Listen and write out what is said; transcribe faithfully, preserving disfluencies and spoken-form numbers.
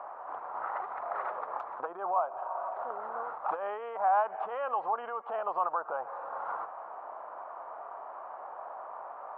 They did what? Candles. They had candles. What do you do with candles on a birthday?